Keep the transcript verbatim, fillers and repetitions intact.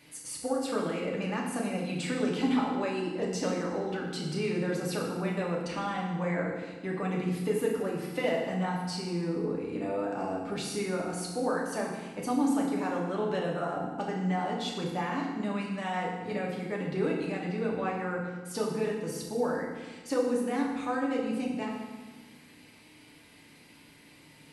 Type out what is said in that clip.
Sports related, I mean, that's something that you truly cannot wait until you're older to do. There's a certain window of time where you're going to be physically fit enough to, you know, uh, pursue a sport. So it's almost like you had a little bit of a, of a nudge with that, knowing that, you know, if you're going to do it, you got to do it while you're still good at the sport. So was that part of it? You think that